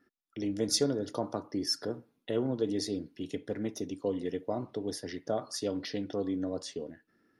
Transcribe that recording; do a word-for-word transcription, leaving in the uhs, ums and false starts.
L'invenzione del compact disc è uno degli esempi che permette di cogliere quanto questa città sia un centro di innovazione.